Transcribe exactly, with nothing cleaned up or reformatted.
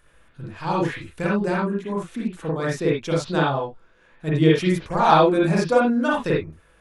And how she fell down at your feet for my sake just now, and yet she's proud and has done nothing.